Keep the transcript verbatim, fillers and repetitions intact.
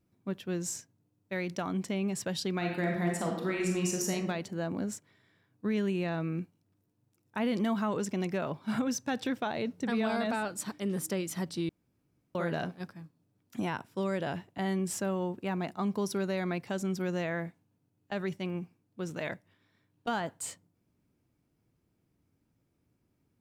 which was very daunting, especially my grandparents helped raise me, so saying bye to them was really, um, I didn't know how it was going to go. I was petrified, to and be honest. And whereabouts in the States had you? Florida. Okay. Yeah, Florida. And so, yeah, my uncles were there, my cousins were there, everything was there. But